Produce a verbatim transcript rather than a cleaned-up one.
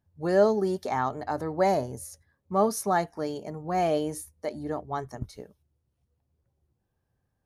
will leak out in other ways, most likely in ways that you don't want them to.